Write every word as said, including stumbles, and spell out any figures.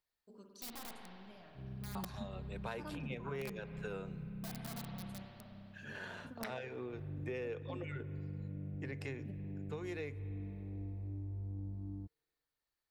그 기가가 장대야. 아, 네, 바이킹의 후예 같은. 아유, 네, 오늘 이렇게 독일의